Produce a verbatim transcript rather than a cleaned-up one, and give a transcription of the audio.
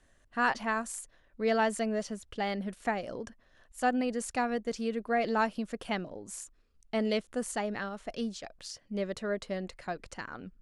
Harthouse, realizing that his plan had failed, suddenly discovered that he had a great liking for camels, and left the same hour for Egypt, never to return to Coketown.